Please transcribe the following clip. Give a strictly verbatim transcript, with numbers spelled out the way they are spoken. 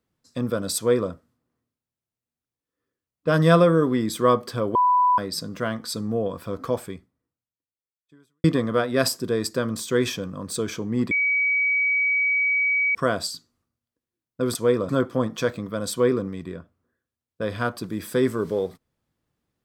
in Venezuela. Daniela Ruiz rubbed her eyes and drank some more of her coffee. She was reading about yesterday's demonstration on social media. Press. There was Venezuela. No point checking Venezuelan media. They had to be favorable